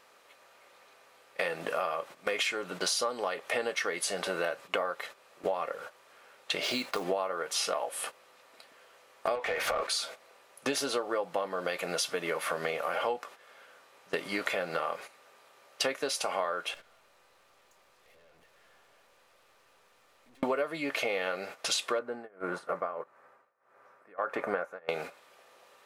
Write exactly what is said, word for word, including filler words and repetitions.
and uh, make sure that the sunlight penetrates into that dark water to heat the water itself. Okay, folks, this is a real bummer making this video for me. I hope that you can uh, take this to heart and do whatever you can to spread the news about the Arctic methane